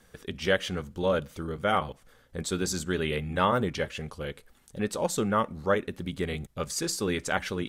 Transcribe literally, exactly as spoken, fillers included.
ejection of blood through a valve. And so this is really a non-ejection click. And it's also not right at the beginning of systole, it's actually